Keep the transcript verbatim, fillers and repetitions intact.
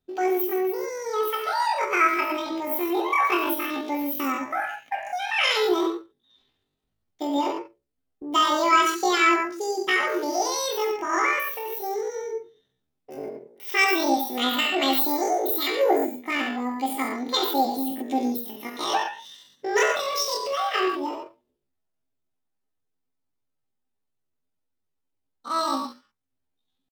Reposiçãozinha, só que aí eu tava fazendo a reposiçãozinha, não vou fazer só a reposição, eu vou um pouquinho mais, né? Entendeu? Daí eu acho que é algo que talvez eu possa, assim, fazer, mas, mas sem, sem abuso, claro, o pessoal não quer ser fisiculturista, só quer manter o shape legal, entendeu? É.